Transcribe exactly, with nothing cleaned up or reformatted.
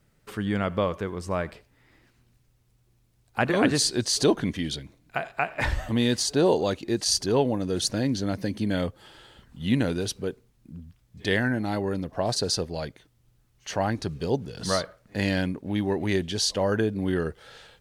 for you and I both. It was like, I, did, oh, I just, it's still confusing. I, I, I mean, it's still like, it's still one of those things. And I think, you know, you know this, but Darren and I were in the process of like trying to build this. Right. And we were, we had just started and we were